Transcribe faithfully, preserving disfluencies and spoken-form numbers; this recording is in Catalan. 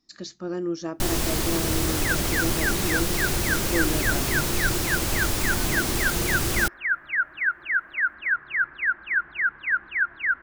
que es poden usar per aprendre l'animació.